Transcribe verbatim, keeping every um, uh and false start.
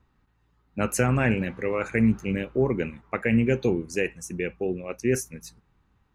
Национальные правоохранительные органы пока не готовы взять на себя полную ответственность